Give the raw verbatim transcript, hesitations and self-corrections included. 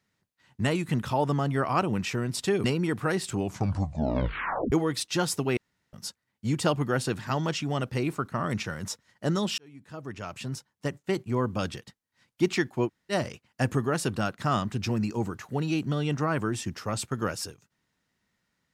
Now you can call them on your auto insurance too. Name Your Price tool from Progressive. It works just the way it sounds. You tell Progressive how much you want to pay for car insurance, and they'll show you coverage options that fit your budget. Get your quote today at Progressive dot com to join the over twenty-eight million drivers who trust Progressive.